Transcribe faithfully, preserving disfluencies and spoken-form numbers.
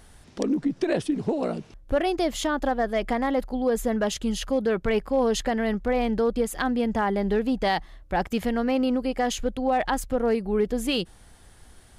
po nuk i tresin horat. Përrejnët e fshatrave dhe kanalet kulluese në Bashkinë Shkodër prej kohësh kanë rënë pre ndotjes ambientale ndër vite, pra këtij fenomeni nuk i ka shpëtuar as për rroj gurit të zi.